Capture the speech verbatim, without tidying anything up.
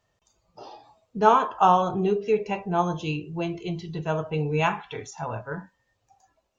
Not all nuclear technology went into developing reactors, however.